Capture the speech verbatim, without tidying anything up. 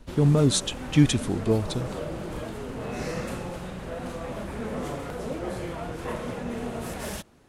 Your most dutiful daughter.